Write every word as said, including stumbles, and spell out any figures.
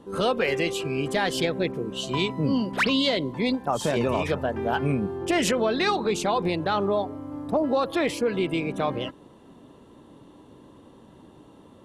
河北的曲艺家协会主席，嗯，崔彦军写的一个本子，嗯，这是我六个小品当中通过最顺利的一个小品。